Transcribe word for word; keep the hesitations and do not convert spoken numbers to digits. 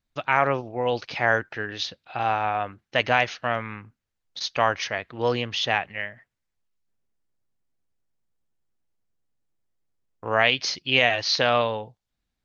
out of world characters. Um, that guy from Star Trek, William Shatner. Right? Yeah, so